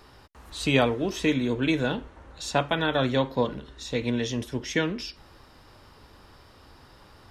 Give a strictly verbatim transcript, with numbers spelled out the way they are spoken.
Si a algú se li oblida, sap anar al lloc on, seguint les instruccions.